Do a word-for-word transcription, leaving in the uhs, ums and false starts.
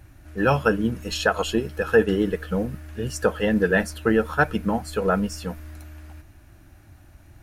Laureline est chargée de réveiller le clone, l'historienne de l'instruire rapidement sur la mission.